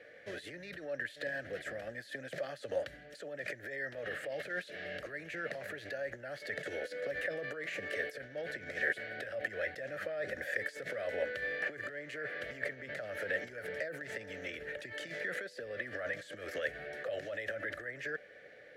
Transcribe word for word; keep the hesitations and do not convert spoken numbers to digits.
You need to understand what's wrong as soon as possible. So when a conveyor motor falters, Grainger offers diagnostic tools like calibration kits and multimeters to help you identify and fix the problem. With Grainger, you can be confident you have everything you need to keep your facility running smoothly. Call one eight hundred Grainger